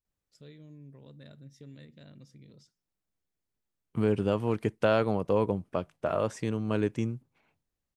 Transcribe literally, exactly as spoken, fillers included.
Soy un robot de atención médica, no sé qué cosa. ¿Verdad? Porque estaba como todo compactado así en un maletín.